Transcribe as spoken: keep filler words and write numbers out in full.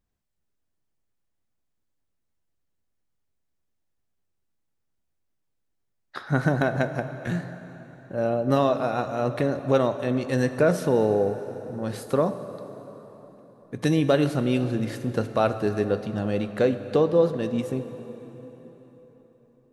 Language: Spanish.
Ah, no, a- a- aunque, bueno, en, mi- en el caso nuestro, he tenido varios amigos de distintas partes de Latinoamérica y todos me dicen